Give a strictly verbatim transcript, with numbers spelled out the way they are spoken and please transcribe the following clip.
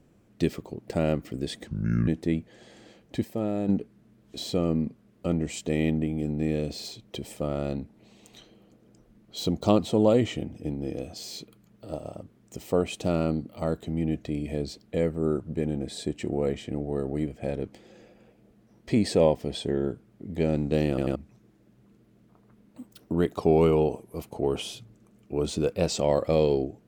difficult time for this community to find some understanding in this, to find some consolation in this. Uh, the first time our community has ever been in a situation where we've had a peace officer gunned down. Rick Coyle, of course, was the S R O